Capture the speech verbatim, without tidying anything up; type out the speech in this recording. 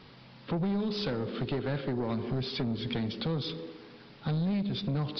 For we also forgive everyone who has sinned against us, and lead us not